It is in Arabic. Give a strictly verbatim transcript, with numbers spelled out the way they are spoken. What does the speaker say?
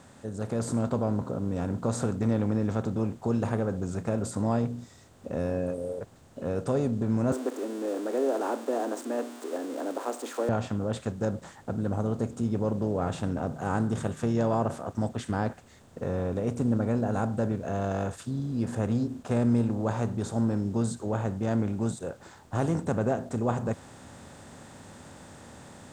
الذكاء الصناعي طبعا مك- يعني مكسر الدنيا اليومين اللي فاتوا دول، كل حاجة بقت بالذكاء الاصطناعي. آه، آه، طيب بمناسبة ان مجال الالعاب ده، انا سمعت يعني، انا بحثت شوية عشان مبقاش كداب قبل ما حضرتك تيجي برضو، وعشان ابقى عندي خلفية واعرف اتناقش معاك. آه، لقيت ان مجال الالعاب ده بيبقى فيه فريق كامل، وواحد بيصمم جزء وواحد بيعمل جزء. هل انت بدأت لوحدك؟